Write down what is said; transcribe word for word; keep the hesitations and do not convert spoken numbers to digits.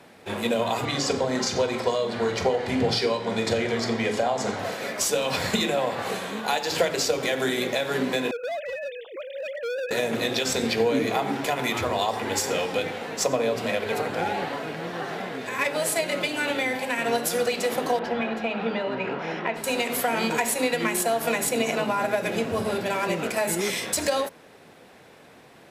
You know, I'm used to playing sweaty clubs where twelve people show up when they tell you there's going to be a thousand. So, you know, I just tried to soak every every minute and, and just enjoy. I'm kind of the eternal optimist, though, but somebody else may have a different opinion. I will say that being on American Idol, it's really difficult to maintain humility. I've seen it from, I've seen it in myself, and I've seen it in a lot of other people who have been on it, because to go